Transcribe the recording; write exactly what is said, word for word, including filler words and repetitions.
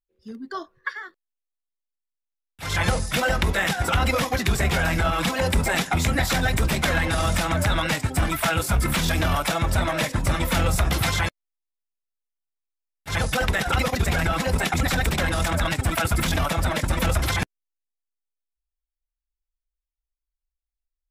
Here we go. I know you a little boo thing, so I'll give a hoot what you do, say girl I know you a little too time. I be shooting that shot like two K, girl I know. Tell me, tell me I'm next. Tell me follow something fish I know. Tell me, tell me I'm next. Tell me follow something fish I know. I know pull up that. I'll give a hoot what you do, say girl I know. You a little too time. I be shooting that shot like two K, girl I know. Tell me, tell me I'm next. Tell me follow something fish I know. Tell me, tell me I'm next. Tell me follow something fish I know.